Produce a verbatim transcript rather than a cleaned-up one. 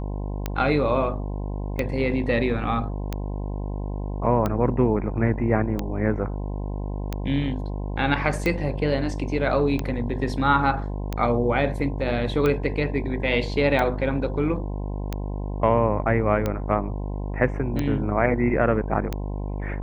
ايوه اه، كانت هي دي تقريبا اه. اه انا برضو الاغنيه دي يعني مميزه. امم انا حسيتها كده، ناس كتيرة قوي كانت بتسمعها، او عارف انت شغل التكاتك بتاع الشارع والكلام ده كله. اه ايوه ايوه انا فاهمك. تحس ان امم النوعيه دي قلبت عليهم.